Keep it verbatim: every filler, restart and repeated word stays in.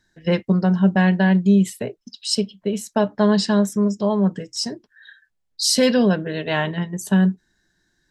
ve bundan haberdar değilse hiçbir şekilde ispatlama şansımız da olmadığı için şey de olabilir yani hani sen